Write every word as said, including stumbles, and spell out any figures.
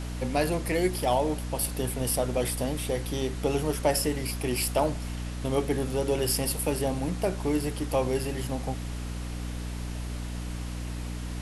Mas eu creio que algo que possa ter influenciado bastante é que, pelos meus pais serem cristãos, no meu período da adolescência eu fazia muita coisa que talvez eles não